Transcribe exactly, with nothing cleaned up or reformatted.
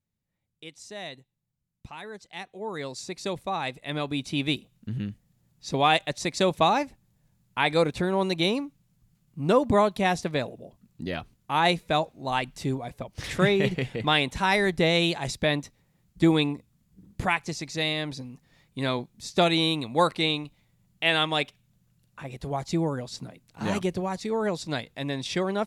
it said Pirates at Orioles, six oh five, M L B T V. Mm-hmm. So I at six oh five, I go to turn on the game, no broadcast available. Yeah. I felt lied to. I felt betrayed. My entire day I spent doing practice exams and, you know, studying and working. And I'm like, I get to watch the Orioles tonight. Yeah. I get to watch the Orioles tonight. And then sure enough,